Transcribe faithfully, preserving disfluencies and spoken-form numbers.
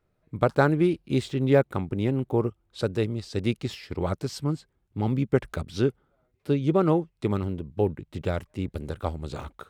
برطانوی East India کمپنین کوٚر سدٲہِمہِ صٔدی کِس شروعاتس منٛز ممبئی پٮ۪ٹھ قبضہٕ، تہٕ یہِ بنٛوٚو تِمن ہُنٛد بوٚڑ تجارتی بندرگاہَو منٛز اکھ۔